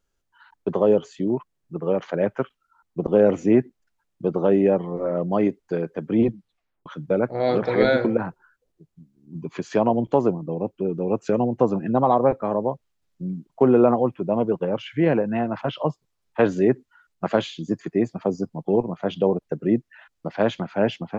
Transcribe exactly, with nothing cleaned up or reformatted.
بتغير سيور، بتغير فلاتر، بتغير زيت، بتغير آه، ميه آه، تبريد، واخد بالك، اه بتغير الحاجات دي تمام. كلها في صيانه منتظمه، دورات دورات صيانه منتظمه. انما العربيه الكهرباء م، كل اللي انا قلته ده ما بيتغيرش فيها، لان هي ما فيهاش اصلا، ما فيهاش زيت، ما فيهاش زيت فتيس، ما فيهاش زيت موتور، ما فيهاش دوره تبريد، ما فيهاش ما فيهاش ما